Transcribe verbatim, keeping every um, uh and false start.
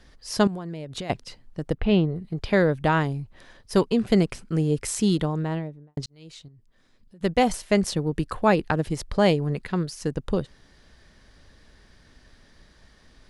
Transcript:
Someone may object that the pain and terror of dying so infinitely exceed all manner of imagination, that the best fencer will be quite out of his play when it comes to the push.